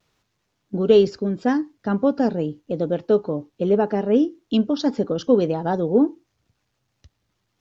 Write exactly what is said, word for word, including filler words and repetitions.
Gure hizkuntza kanpotarrei edo bertoko elebakarrei inposatzeko eskubidea badugu?